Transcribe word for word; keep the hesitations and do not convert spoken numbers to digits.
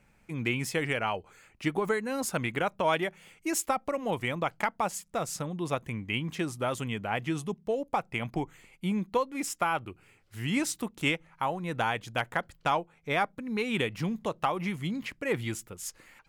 Tendência Geral de Governança Migratória está promovendo a capacitação dos atendentes das unidades do Poupa Tempo em todo o estado, visto que a unidade da capital é a primeira de um total de vinte previstas.